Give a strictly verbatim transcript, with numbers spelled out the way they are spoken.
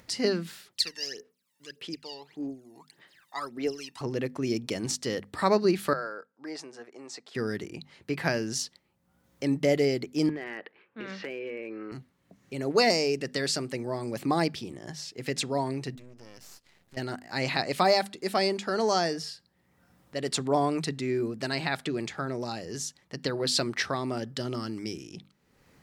attractive to the the people who are really politically against it, probably for reasons of insecurity, because embedded in that mm. is saying, in a way, that there's something wrong with my penis. If it's wrong to do this, then I, I ha- if I have to, if I internalize that it's wrong to do, then I have to internalize that there was some trauma done on me